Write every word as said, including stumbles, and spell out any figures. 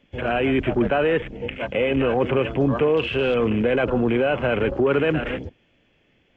Hay dificultades en otros puntos de la comunidad. Recuerden